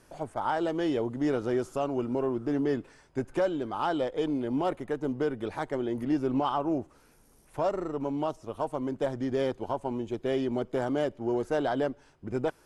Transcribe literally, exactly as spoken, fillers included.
صحف عالميه وكبيره زي الصن والميرور والديلي ميل تتكلم على ان مارك كلاتنبرج الحكم الانجليزي المعروف فر من مصر خوفا من تهديدات وخوفا من شتايم واتهامات ووسائل الاعلام بتدخل